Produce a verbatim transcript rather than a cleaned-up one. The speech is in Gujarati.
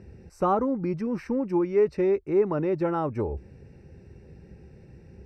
સારું બીજું શું જોઈએ છે એ મને જણાવજો